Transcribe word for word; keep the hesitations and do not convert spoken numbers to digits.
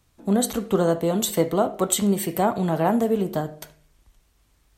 Una estructura de peons feble pot significar una gran debilitat.